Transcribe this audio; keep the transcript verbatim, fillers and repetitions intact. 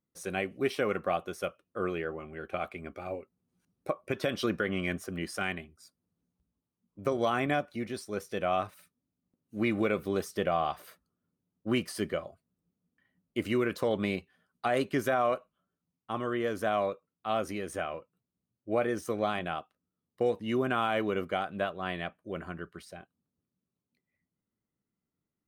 and I wish I would have brought this up earlier when we were talking about p- potentially bringing in some new signings. The lineup you just listed off, we would have listed off weeks ago. If you would have told me Ike is out, Amarilla is out, Ozzy is out, what is the lineup? Both you and I would have gotten that lineup one hundred percent.